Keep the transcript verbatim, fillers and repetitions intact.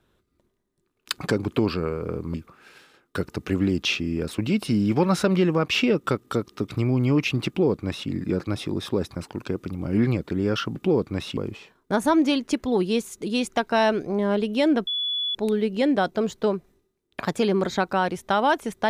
как бы тоже как-то привлечь и осудить. И его, на самом деле, вообще как- как-то к нему не очень тепло относили, относилась власть, насколько я понимаю. Или нет? Или я ошибаюсь? Тепло относилась? На самом деле тепло. Есть, есть такая легенда, полулегенда о том, что хотели Маршака арестовать и стали